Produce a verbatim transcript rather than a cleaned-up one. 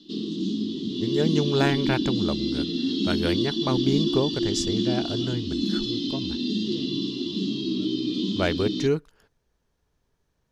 Những nhớ nhung lan ra trong lòng ngực và gợi nhắc bao biến cố có thể xảy ra ở nơi mình không có mặt. Vài bữa trước,